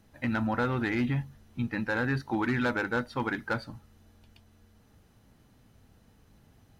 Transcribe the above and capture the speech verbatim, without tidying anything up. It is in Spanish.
Enamorado de ella, intentará descubrir la verdad sobre el caso.